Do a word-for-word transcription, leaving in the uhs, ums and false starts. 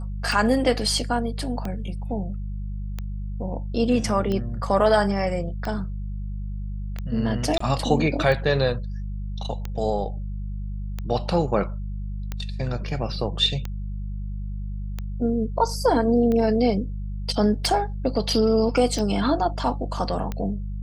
가는데도 시간이 좀 걸리고, 뭐, 이리저리 음, 걸어 다녀야 되니까, 음, 나절 아, 거기 정도? 갈 때는, 거- 뭐, 뭐 타고 갈지 생각해봤어, 혹시? 음, 버스 아니면은 전철? 그리고 두 개 중에 하나 타고 가더라고.